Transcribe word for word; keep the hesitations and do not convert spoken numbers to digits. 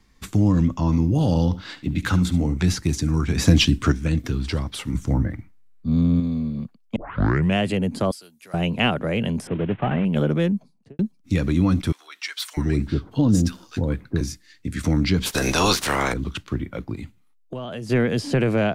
form on the wall, it becomes more viscous in order to essentially prevent those drops from forming. Mm. I imagine it's also drying out, right? And solidifying a little bit too? Yeah, but you want to avoid drips forming while it's still liquid, because if you form drips, then those dry, it looks pretty ugly. Well, is there a sort of a,